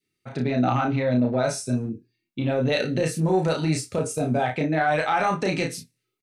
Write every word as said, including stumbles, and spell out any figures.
to be in the hunt here in the West. And, you know, th- this move at least puts them back in there. I, I don't think it's